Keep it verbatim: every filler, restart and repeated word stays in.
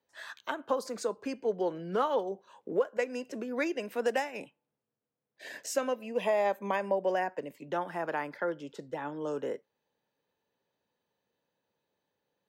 I'm posting so people will know what they need to be reading for the day. Some of you have my mobile app, and if you don't have it, I encourage you to download it.